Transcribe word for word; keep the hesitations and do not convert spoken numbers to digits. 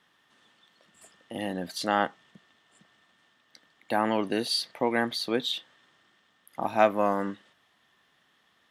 And if it's not, download this program switch. I'll have um